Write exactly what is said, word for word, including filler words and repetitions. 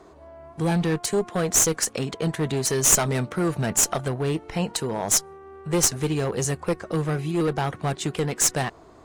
Blender two point six eight introduces some improvements of the weight paint tools. This video is a quick overview about what you can expect.